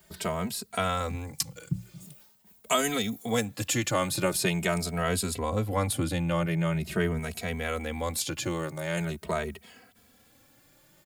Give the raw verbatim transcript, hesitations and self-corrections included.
times. Um, only went the two times that I've seen Guns N' Roses live. Once was in nineteen ninety-three when they came out on their Monster Tour, and they only played